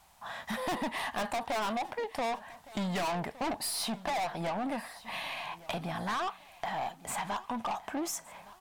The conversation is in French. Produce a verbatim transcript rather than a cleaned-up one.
un tempérament plutôt yang ou super yang, et bien là, euh, ça va encore plus